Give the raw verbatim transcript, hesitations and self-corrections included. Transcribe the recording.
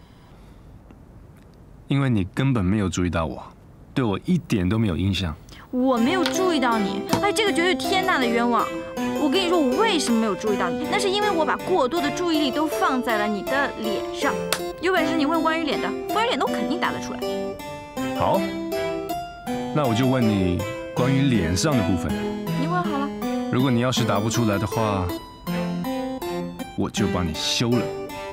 因为你根本没有注意到我，对我一点都没有印象。我没有注意到你，哎，这个绝对天大的冤枉！我跟你说，我为什么没有注意到你？那是因为我把过多的注意力都放在了你的脸上。有本事你问关于脸的，关于脸的我肯定答得出来。好，那我就问你关于脸上的部分。你问好了。如果你要是答不出来的话，我就把你休了。